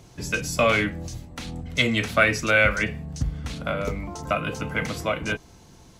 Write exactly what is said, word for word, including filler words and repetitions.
It's that so in your face leery um, that the print was like this.